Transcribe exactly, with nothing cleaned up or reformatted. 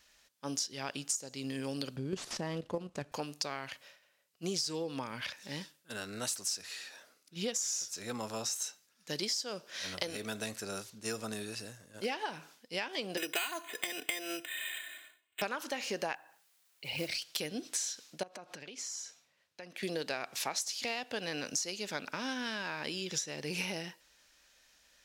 Want ja, iets dat in je onderbewustzijn komt, dat komt daar niet zomaar. Hè? En dat nestelt zich. Yes. Dat zit helemaal vast. Dat is zo. En op een gegeven moment denkt je dat het deel van je is. Hè? Ja. Ja, ja, inderdaad. En, en vanaf dat je dat herkent, dat dat er is, dan kun je dat vastgrijpen en zeggen van, ah, hier zei jij.